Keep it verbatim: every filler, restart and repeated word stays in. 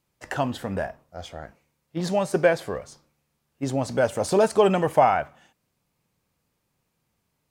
comes from that. That's right. He just wants the best for us. He just wants the best for us. So let's go to number five.